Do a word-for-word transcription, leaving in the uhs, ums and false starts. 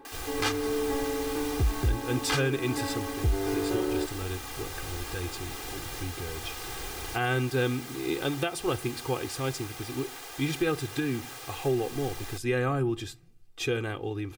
and, and turn it into something. It's not just a load of kind of data regurg. And um, and that's what I think is quite exciting, because it will, you'll just be able to do a whole lot more, because the A I will just churn out all the information